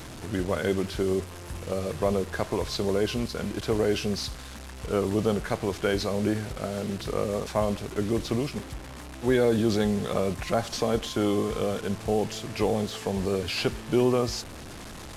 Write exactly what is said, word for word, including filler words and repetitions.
We were able to uh, run a couple of simulations and iterations uh, within a couple of days only, and uh, found a good solution. We are using uh, DraftSight to uh, import drawings from the ship builders.